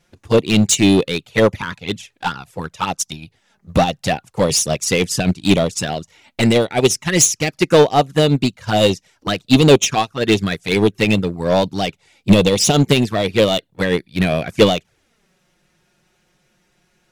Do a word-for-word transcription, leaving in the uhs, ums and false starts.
put into a care package uh, for Totsti, but uh, of course, like saved some to eat ourselves. And there, I was kind of skeptical of them because, like, even though chocolate is my favorite thing in the world, like, you know, there are some things where I hear like, where, you know, I feel like